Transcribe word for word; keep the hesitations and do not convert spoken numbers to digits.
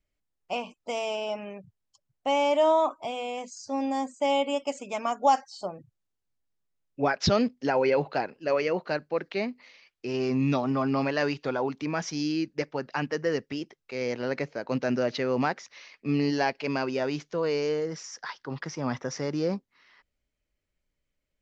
Este, pero es una serie que se llama Watson. Watson, la voy a buscar, la voy a buscar porque eh, no, no, no me la he visto. La última sí, después, antes de The Pitt, que era la que estaba contando de H B O Max, mm, la que me había visto es, ay, ¿cómo es que se llama esta serie?